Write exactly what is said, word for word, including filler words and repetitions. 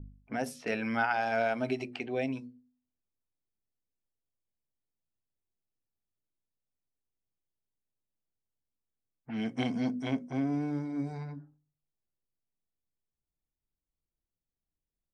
مثل مع ماجد الكدواني.